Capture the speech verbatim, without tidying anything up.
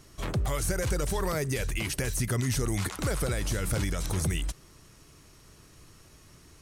Ha szereted a Forma egyet és tetszik a műsorunk, ne felejts el feliratkozni.